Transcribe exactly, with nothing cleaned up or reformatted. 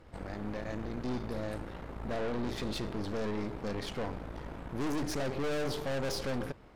and, and indeed uh, the relationship is very, very strong. Visits like yours further strengthen